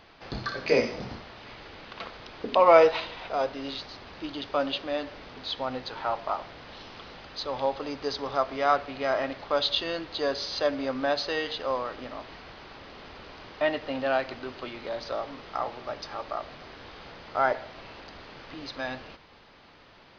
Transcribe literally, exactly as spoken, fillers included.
Okay. Alright, uh, this is P J's Punishment. I just wanted to help out. So hopefully this will help you out. If you got any question, just send me a message, or you know, anything that I can do for you guys. Um, I would like to help out. Alright. Peace, man.